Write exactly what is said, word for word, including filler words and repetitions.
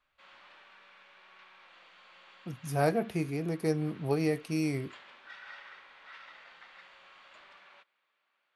जाएगा ठीक ही, लेकिन वही है कि